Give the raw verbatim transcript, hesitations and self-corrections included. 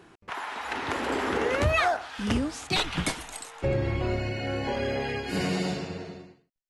You stink.